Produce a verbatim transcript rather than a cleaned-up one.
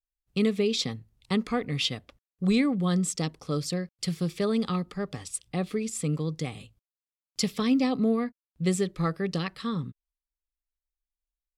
innovation, and partnership, we're one step closer to fulfilling our purpose every single day. To find out more, visit Parker dot com.